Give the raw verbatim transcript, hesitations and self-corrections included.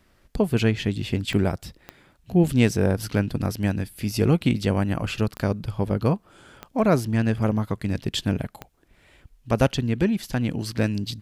powyżej sześćdziesięciu lat, głównie ze względu na zmiany w fizjologii działania ośrodka oddechowego oraz zmiany farmakokinetyczne leku. Badacze nie byli w stanie uwzględnić